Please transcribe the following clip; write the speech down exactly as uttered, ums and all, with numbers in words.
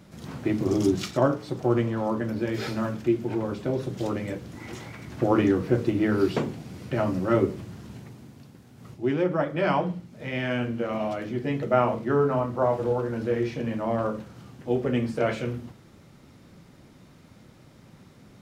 People who start supporting your organization aren't people who are still supporting it forty or fifty years down the road. We live right now, and uh, as you think about your nonprofit organization in our opening session,